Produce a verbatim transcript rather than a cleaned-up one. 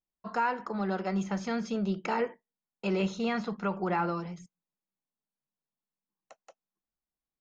local como la organización sindical elegían sus procuradores.